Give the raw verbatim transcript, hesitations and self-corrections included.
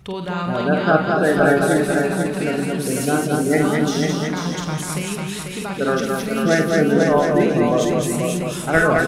Toda a manhã, passei